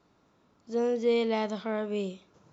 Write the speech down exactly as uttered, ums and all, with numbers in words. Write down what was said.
زنجي لا تخربيه